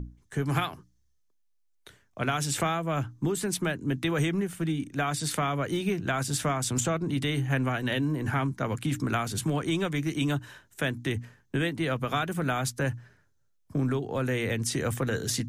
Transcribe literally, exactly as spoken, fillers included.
København. Og Lars' far var modstandsmand, men det var hemmeligt, fordi Lars' far var ikke Lars' far som sådan, i det han var en anden end ham, der var gift med Lars' mor Inger, hvilket Inger fandt det nødvendigt at berette for Lars, da hun lå og lagde an til at forlade sit